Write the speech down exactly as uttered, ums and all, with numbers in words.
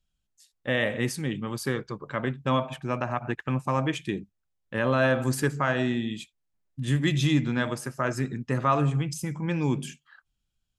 É, é isso mesmo. É Você, eu tô- acabei de dar uma pesquisada rápida aqui para não falar besteira. Ela é, você faz dividido, né? Você faz intervalos de vinte e cinco minutos.